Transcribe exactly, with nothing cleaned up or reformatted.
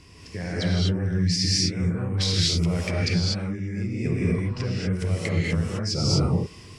Guys, we're used to seeing those fucking immediately different fucking friends out.